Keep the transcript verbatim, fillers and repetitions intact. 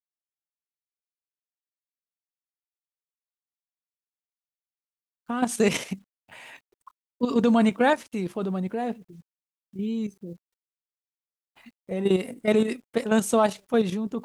Ah, sei. O, o do Minecraft? Foi do Minecraft? Isso. Ele, ele pe- lançou, acho que foi junto